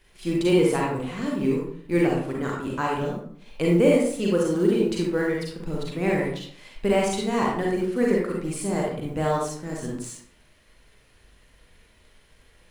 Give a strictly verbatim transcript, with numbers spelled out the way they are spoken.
If you did as I would have you, your life would not be idle. In this he was alluding to Bernard's proposed marriage, but as to that nothing further could be said in Belle's presence.